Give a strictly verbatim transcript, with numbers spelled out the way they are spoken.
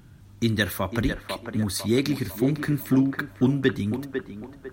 In der Fabrik muss jeglicher Funkenflug unbedingt